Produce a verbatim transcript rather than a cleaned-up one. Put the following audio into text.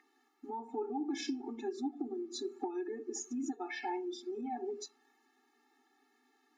Morphologischen Untersuchungen zufolge ist diese wahrscheinlich näher mit